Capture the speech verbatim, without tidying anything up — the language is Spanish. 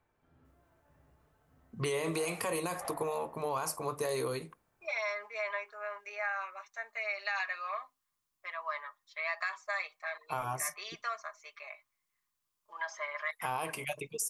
Bien, bien, Karina, ¿tú cómo, cómo vas? ¿Cómo te ha ido hoy? Bien, bien, hoy tuve un día bastante largo, pero bueno, llegué a casa y están mis Ah, sí. gatitos, así que uno se relaja. Ah, qué gatico.